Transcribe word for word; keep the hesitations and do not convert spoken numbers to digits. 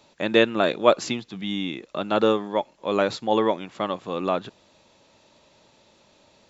and then like what seems to be another rock or like a smaller rock in front of a large